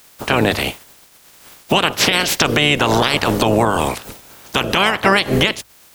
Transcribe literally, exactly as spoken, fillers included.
opportunity. What a chance to be the light of the world. The darker it gets,